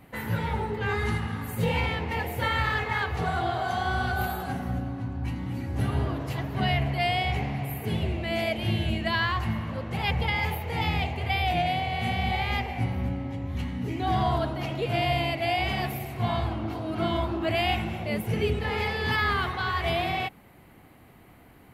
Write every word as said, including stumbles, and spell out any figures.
Escrito en